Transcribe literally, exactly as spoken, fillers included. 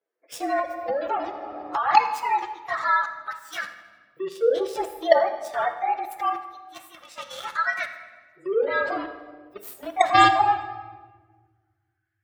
क्षणपूर्वम् आर्चरलिपिकः मह्यं विशेषस्य छात्र डिस्कौण्ट् इत्यस्य विषये अवदत्। येनाहं विस्मितः अभवम्।